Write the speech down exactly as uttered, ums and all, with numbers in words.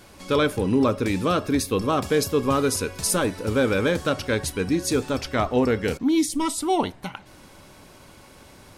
Telefon nula tri dva tristo dva petsto dvadeset, sajt w w w tačka ekspedicio tačka org. Mi smo svojta.